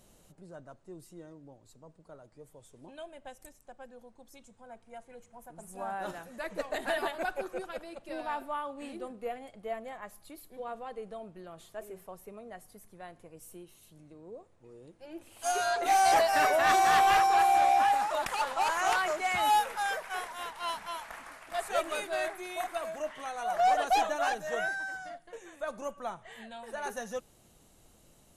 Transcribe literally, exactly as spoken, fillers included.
plus adapté aussi. Hein. Bon, c'est pas pour qu'à la cuillère forcément. Non, mais parce que si tu n'as pas de recoupe, si tu prends la cuillère, fais-le, tu prends ça comme voilà. ça. Voilà. D'accord. Alors, on va conclure avec... Euh... Pour avoir, oui, donc dernière, dernière astuce, pour mm. avoir des dents blanches. Ça, c'est mm. forcément une astuce qui va intéresser Philo. Oui. Mm. Fais un gros plan là, là. Fais un gros plan. Non. Ça là, c'est